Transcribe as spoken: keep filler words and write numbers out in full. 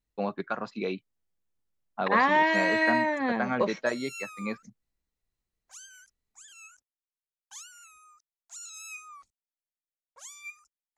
como que el carro sigue ahí. Algo así, o sea, están, están al uf. detalle que hacen eso.